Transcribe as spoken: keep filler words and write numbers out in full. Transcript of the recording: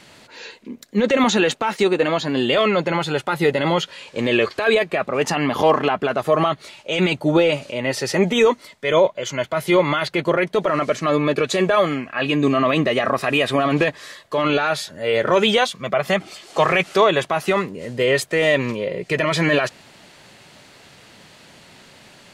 No tenemos el espacio que tenemos en el León, no tenemos el espacio que tenemos en el Octavia, que aprovechan mejor la plataforma M Q B en ese sentido, pero es un espacio más que correcto para una persona de un metro ochenta, un, alguien de uno noventa ya rozaría seguramente con las eh, rodillas. Me parece correcto el espacio de este eh, que tenemos en el